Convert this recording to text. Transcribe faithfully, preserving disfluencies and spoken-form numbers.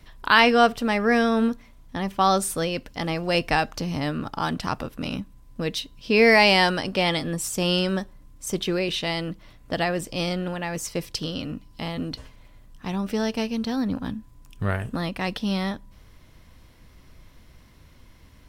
I go up to my room and I fall asleep and I wake up to him on top of me, which here I am again in the same situation that I was in when I was fifteen, and I don't feel like I can tell anyone. Right. Like I can't.